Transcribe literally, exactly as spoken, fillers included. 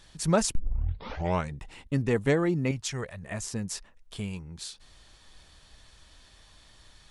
It must be in their very nature and essence kings.